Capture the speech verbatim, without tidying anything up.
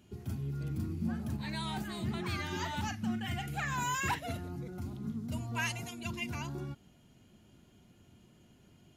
อันนี้สู้เขาดีนะตูนเลยนะคะตุ้งปะนี่ต้องยกให้เขา